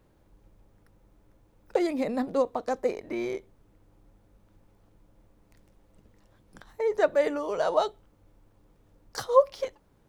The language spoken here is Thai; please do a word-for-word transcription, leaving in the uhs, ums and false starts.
ก็ยังเห็นทำตัวปกติดีใครจะไปรู้แล้วว่าเขาคิด